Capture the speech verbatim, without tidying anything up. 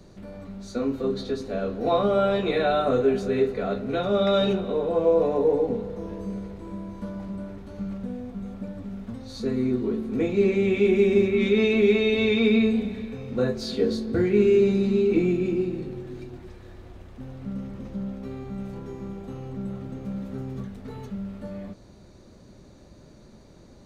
Some folks just have one, yeah, others they've got none, oh. Say with me, let's just breathe.